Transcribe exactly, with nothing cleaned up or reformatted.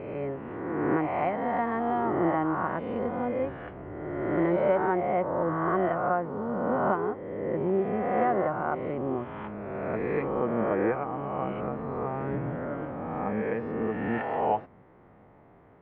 Ja, am besten nicht auch.